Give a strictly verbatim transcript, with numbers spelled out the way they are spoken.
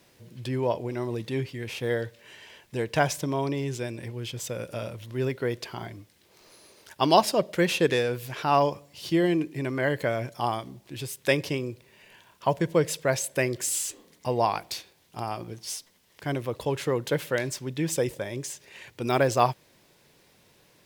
do what we normally do here, share their testimonies, and it was just a, a really great time. I'm also appreciative how here in, in America, um, just thinking how people express thanks a lot. Uh, it's kind of a cultural difference. We do say thanks, but not as often.